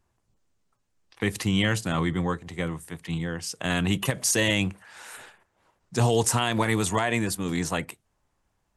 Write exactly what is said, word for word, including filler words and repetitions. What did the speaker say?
fifteen years now. We've been working together for fifteen years. And he kept saying the whole time when he was writing this movie, he's like,